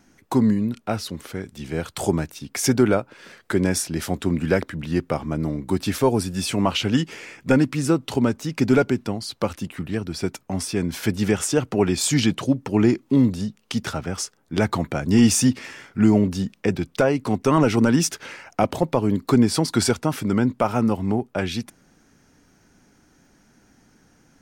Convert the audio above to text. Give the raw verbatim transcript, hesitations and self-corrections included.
commune à son fait divers traumatique. C'est de là que naissent Les Fantômes du Lac, publiés par Manon Gauthier-Faure aux éditions Marchali, d'un épisode traumatique et de l'appétence particulière de cette ancienne fait diversière pour les sujets troubles, pour les on-dit qui traversent la campagne. Et ici, le on-dit est de taille. Quentin, la journaliste, apprend par une connaissance que certains phénomènes paranormaux agitent